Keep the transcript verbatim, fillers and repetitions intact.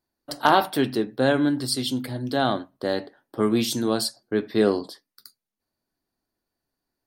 But after the Berman decision came down, that provision was repealed.